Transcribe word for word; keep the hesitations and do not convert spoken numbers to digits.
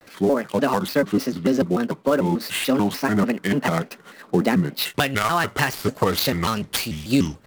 floor or the hard surface is visible and the photos show no sign of an impact or damage. But now I pass the question on to you.